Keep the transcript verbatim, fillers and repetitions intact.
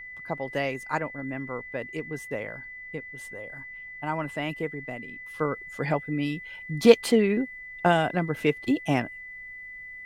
a couple of days. I don't remember, but it was there. It was there. And I want to thank everybody for, for helping me get to uh, number fifty and